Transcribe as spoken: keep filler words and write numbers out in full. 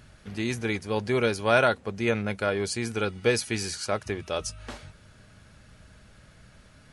izdarīt vēl divreiz vairāk pa dienu, nekā jūs izdarat bez fiziskas aktivitātes.